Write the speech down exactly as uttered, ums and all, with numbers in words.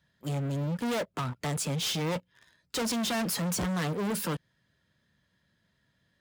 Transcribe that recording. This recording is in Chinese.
也名列榜单前十。旧金山存钱买屋所